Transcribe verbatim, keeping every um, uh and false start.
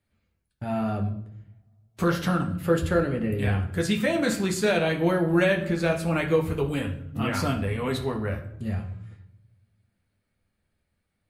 Um, first tournament. First tournament anyway. Yeah, because he famously said, I wear red because that's when I go for the win on yeah. Sunday. I always wear red. Yeah.